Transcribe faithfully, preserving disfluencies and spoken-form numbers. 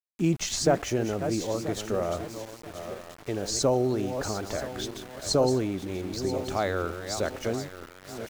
each section of the orchestra uh, in a soli context. Soli means the entire section.